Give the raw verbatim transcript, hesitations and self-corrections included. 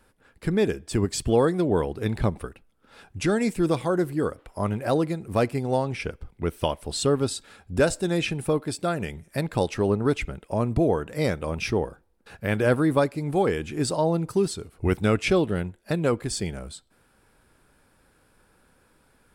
Committed to exploring the world in comfort. Journey through the heart of Europe on an elegant Viking longship with thoughtful service, destination-focused dining, and cultural enrichment on board and on shore. And every Viking voyage is all-inclusive, with no children and no casinos.